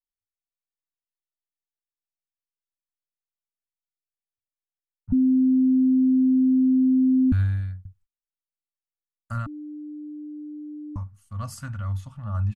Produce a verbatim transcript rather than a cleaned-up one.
آه، انا في راس سدر او سخنة ما عنديش